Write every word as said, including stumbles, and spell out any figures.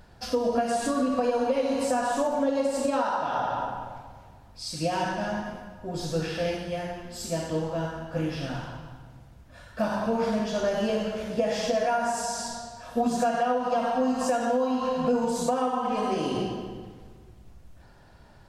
что у касцёле появляется особное свято, свято узвышения Святого Крыжа. Как кожный человек еще раз узгадал, якой ценой был избавленный.